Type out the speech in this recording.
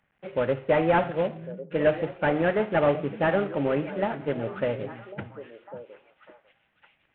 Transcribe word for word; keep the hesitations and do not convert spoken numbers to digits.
por este hallazgo que los españoles la bautizaron como Isla de Mujeres.